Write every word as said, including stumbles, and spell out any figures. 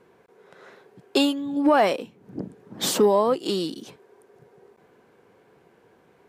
因为所以